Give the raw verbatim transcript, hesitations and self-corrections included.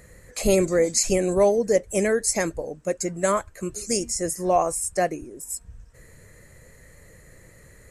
Cambridge, he enrolled at Inner Temple, but did not complete his law studies.